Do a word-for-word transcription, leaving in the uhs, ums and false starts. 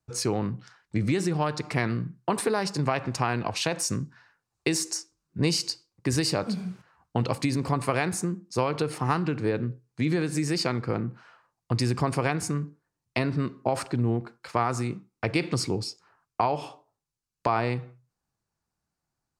Zivilisation, wie wir sie heute kennen und vielleicht in weiten Teilen auch schätzen, ist nicht gesichert. Mhm. Und auf diesen Konferenzen sollte verhandelt werden, wie wir sie sichern können. Und diese Konferenzen enden oft genug quasi ergebnislos. Auch bei